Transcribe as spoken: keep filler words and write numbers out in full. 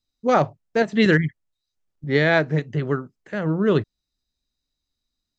Well, that's neither. Yeah, they, they were they were really